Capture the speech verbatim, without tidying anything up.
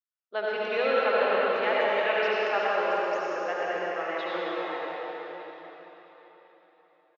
L'amfitrió del camp de refugiats era responsable de la seguretat d'aquest palès humanitari.